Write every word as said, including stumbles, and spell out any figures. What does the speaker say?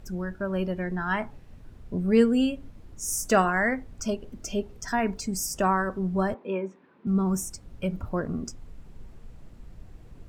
it's work-related or not, really star, take take time to star what is most important.